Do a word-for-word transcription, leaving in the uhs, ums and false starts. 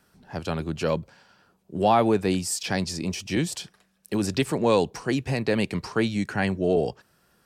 have done a good job. Why were these changes introduced? It was a different world, pre-pandemic and pre-Ukraine war.